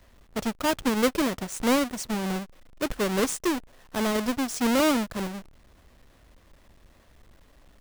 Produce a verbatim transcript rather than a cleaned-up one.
but he caught me looking at a snail this morning. It were misty, and I didn't see no one coming.